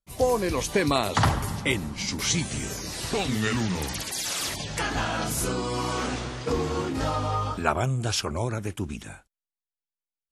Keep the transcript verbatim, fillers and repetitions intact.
Pone los temas en su sitio. Con el uno. Canal Sur uno. La banda sonora de tu vida.